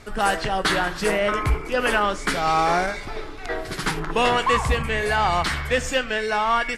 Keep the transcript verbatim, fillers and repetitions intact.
Call championship, give me no star. But dissimilar, dissimilar,